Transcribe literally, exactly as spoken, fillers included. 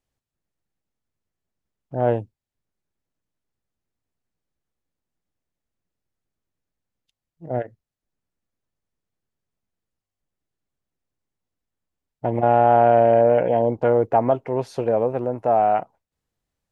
ايوه. ايوه. انا يعني انت انت عمال ترص الرياضات اللي انت